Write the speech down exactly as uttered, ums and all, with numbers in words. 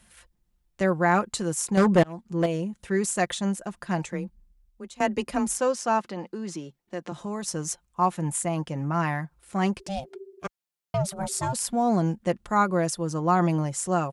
Their route to the snow belt lay through sections of country which had become so soft and oozy that the horses often sank in mire, flank deep. Their limbs were so swollen that progress was alarmingly slow.